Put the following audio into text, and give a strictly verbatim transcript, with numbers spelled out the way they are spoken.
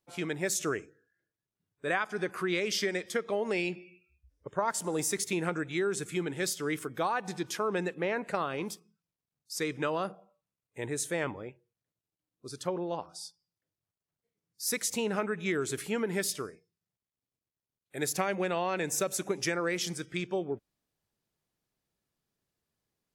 human history. That after the creation, it took only approximately sixteen hundred years of human history for God to determine that mankind, save Noah and his family, was a total loss. sixteen hundred years of human history. And as time went on and subsequent generations of people were